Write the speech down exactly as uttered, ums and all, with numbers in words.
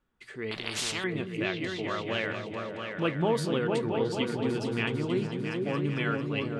create a sharing effect for a layer. Like most layer tools, you can do this manually or numerically.